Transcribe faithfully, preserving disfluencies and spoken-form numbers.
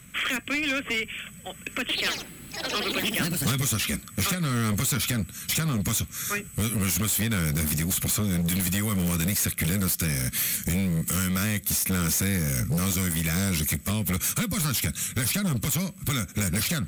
frapper, là, c'est on, pas de chicane. On veut pas de chicane. Ouais, pas ça, chicane. Chicane, euh, pas ça, chicane. Chicane, on pas ça. Oui. Je me souviens d'une, d'une vidéo, c'est pour ça, d'une vidéo à un moment donné qui circulait, là, c'était une, un maire qui se lançait dans un village, quelque part, puis là, hey, pas ça, chicane. La chicane, on pas ça. Pas la, la, la chicane.